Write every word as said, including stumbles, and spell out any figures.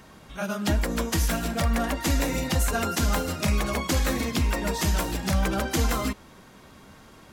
رقم نگو سرم من که بین سبزان اینا کلی دیراشنم نامم خدا